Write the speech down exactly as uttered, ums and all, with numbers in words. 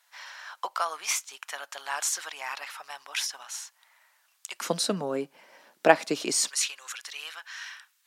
Ook al wist ik dat het de laatste verjaardag van mijn borsten was. Ik vond ze mooi. Prachtig is misschien overdreven,